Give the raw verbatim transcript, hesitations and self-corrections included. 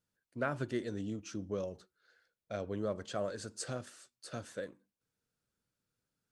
navigating the YouTube world uh, when you have a channel is a tough, tough thing.